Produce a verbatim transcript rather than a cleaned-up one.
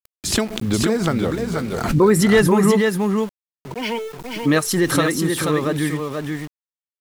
De Blaise Van Der. Boris Diliès, bonjour. Bonjour. Bonjour. Merci d'être avec nous sur Radio Jus.